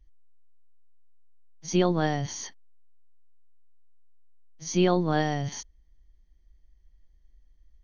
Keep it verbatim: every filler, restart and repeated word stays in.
zealous, zealous.